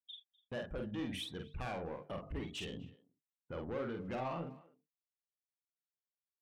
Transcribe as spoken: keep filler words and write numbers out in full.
that produce the power of preaching the Word of God